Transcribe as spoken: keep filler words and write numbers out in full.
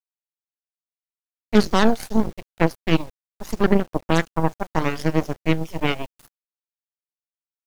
És doncs un antic castell, possiblement acoblats a la fortalesa des de temps ibèrics.